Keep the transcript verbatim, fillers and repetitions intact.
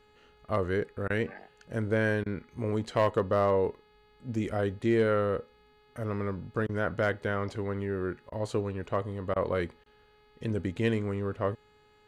of it, right? And then when we talk about the idea, and I'm going to bring that back down to when you're also when you're talking about like in the beginning when you were talking